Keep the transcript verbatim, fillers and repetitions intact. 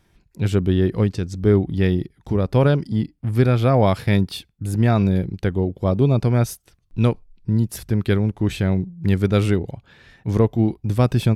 żeby jej ojciec był jej kuratorem i wyrażała chęć zmiany tego układu, natomiast no, nic w tym kierunku się nie wydarzyło. W roku dwa tysiące